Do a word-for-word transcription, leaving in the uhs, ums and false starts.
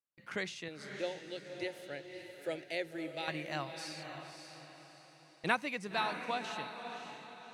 Christians don't look different from everybody else. And I think it's a valid question.